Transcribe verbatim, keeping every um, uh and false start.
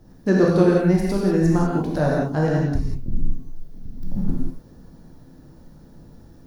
del doctor Ernesto Ledesma Hurtado. Adelante.